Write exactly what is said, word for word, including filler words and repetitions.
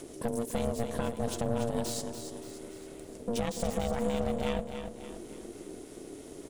of the things accomplished among us, just as they were handed down